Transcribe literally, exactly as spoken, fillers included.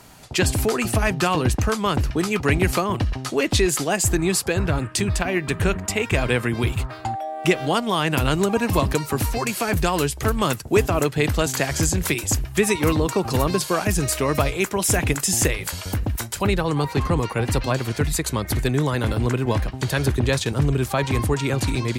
Just forty-five dollars per month when you bring your phone, which is less than you spend on Too Tired to Cook takeout every week. Get one line on Unlimited Welcome for forty-five dollars per month with AutoPay plus taxes and fees. Visit your local Columbus Verizon store by April second to save. twenty dollars monthly promo credits applied over thirty-six months with a new line on Unlimited Welcome. In times of congestion, unlimited five G and four G L T E may be